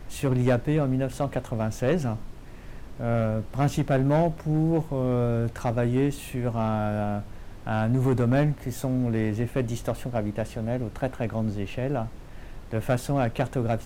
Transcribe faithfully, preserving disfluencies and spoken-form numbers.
sur l'I A P en mille neuf cent quatre-vingt-seize, euh, principalement pour euh, travailler sur un, un nouveau domaine qui sont les effets de distorsion gravitationnelle aux très très grandes échelles, de façon à cartographier